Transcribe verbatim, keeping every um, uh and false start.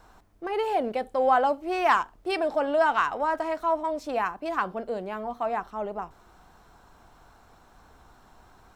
ไม่ได้เห็นแก่ตัวแล้วพี่อ่ะพี่เป็นคนเลือกอ่ะว่าจะให้เข้าห้องเชียร์พี่ถามคนอื่นยังว่าเขาอยากเข้าหรือเปล่า